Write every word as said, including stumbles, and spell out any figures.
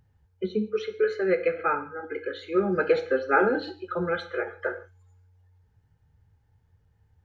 És impossible saber què fa una aplicació amb aquestes dades i com les tracta.